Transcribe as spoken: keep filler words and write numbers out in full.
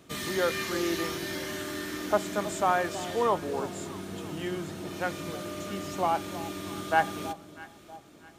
We are creating custom-sized spoil boards to use in conjunction with the T-slot vacuum.